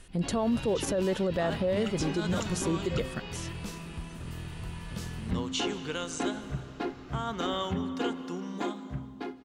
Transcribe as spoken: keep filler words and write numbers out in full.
and Tom thought so little about her that he did not perceive the difference.